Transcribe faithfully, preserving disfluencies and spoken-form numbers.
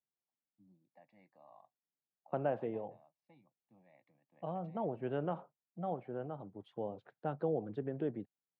你的这个宽带费用费用，对对对。啊，那我觉得那那我觉得那很不错，但跟我们这边对比